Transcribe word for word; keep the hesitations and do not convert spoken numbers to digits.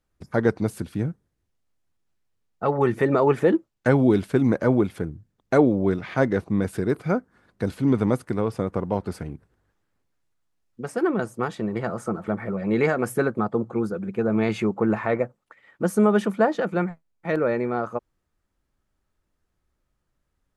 حاجة تمثل فيها. اول فيلم اول فيلم. أول فيلم أول فيلم أول حاجة في مسيرتها كان فيلم ذا ماسك اللي هو سنة أربعة وتسعين. بس انا ما اسمعش ان ليها اصلا افلام حلوه، يعني ليها مثلت مع توم كروز قبل كده ماشي وكل حاجه، بس ما بشوف لهاش افلام حلوه يعني ما